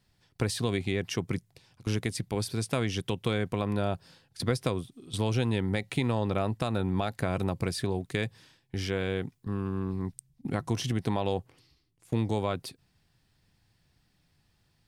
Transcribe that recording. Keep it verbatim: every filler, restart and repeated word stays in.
pre silových hier, čo pri, akože keď si predstavíš, že toto je podľa mňa, keď si predstav zloženie McKinnon, Rantanen, Makar na presilovke, že mm, ako určite by to malo fungovať